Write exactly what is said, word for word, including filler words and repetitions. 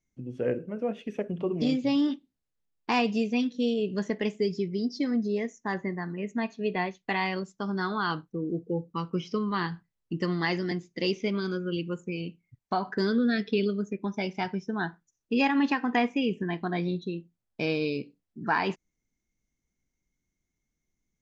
do zero. Mas eu acho que isso é com todo mundo. Dizem, é, dizem que você precisa de vinte e um dias fazendo a mesma atividade para ela se tornar um hábito, o corpo acostumar. Então, mais ou menos três semanas ali você focando naquilo, você consegue se acostumar. E geralmente acontece isso, né? Quando a gente é, vai